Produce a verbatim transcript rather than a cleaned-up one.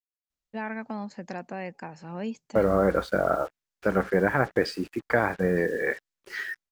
larga cuando se trata de casas, ¿oíste? Pero a ver, o sea, ¿te refieres a específicas de,